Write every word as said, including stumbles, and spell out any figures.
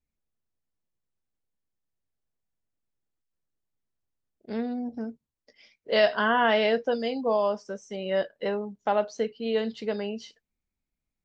Uhum. É, ah, eu também gosto, assim, eu, eu falar pra você que antigamente